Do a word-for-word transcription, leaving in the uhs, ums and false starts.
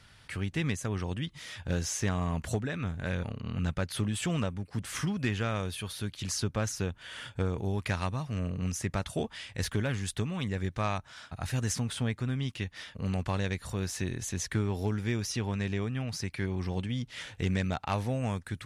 sécurité, mais ça aujourd'hui euh, c'est un problème. Euh, on n'a pas de solution, on a beaucoup de flou déjà sur ce qu'il se passe euh, au Haut-Karabakh, on, on ne sait pas trop. Est-ce que là justement il n'y avait pas à faire des sanctions économiques? On en parlait avec, c'est, c'est ce que relevait aussi René Léognan, c'est qu'aujourd'hui et même avant que tout